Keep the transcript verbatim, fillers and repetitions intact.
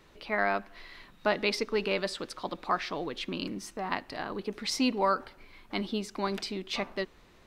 care of, but basically gave us what's called a partial, which means that uh, we could proceed work, and he's going to check the